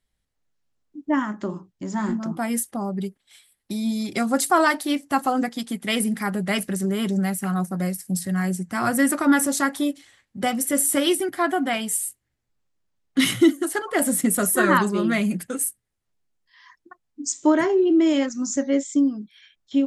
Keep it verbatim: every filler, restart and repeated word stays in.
Exato, Não, exato. país pobre. E eu vou te falar que tá falando aqui que três em cada dez brasileiros, né, são analfabetos funcionais e tal. Às vezes eu começo a achar que deve ser seis em cada dez. Você não tem essa sensação em alguns Sabe? momentos? Mas por aí mesmo, você vê assim, que